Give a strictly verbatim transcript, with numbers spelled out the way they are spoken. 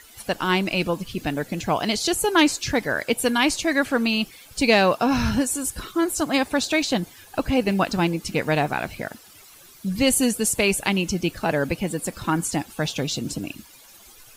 that I'm able to keep under control. And it's just a nice trigger. It's a nice trigger for me to go, oh, this is constantly a frustration. Okay, then what do I need to get rid of out of here? This is the space I need to declutter because it's a constant frustration to me.